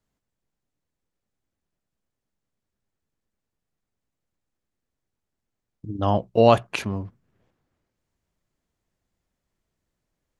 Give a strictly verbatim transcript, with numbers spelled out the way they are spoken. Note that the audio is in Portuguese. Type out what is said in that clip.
Não, ótimo.